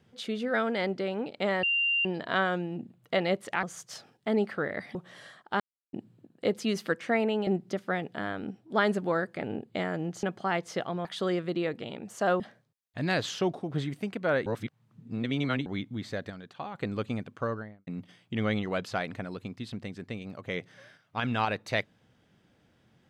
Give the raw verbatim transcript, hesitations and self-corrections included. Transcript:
Choose your own ending, and um, and it's almost any career. Um, it's used for training in different um, lines of work, and and can apply to almost actually a video game. So, and that is so cool because you think about it. Navini, we we sat down to talk and looking at the program, and you know, going on your website and kind of looking through some things and thinking, okay, I'm not a tech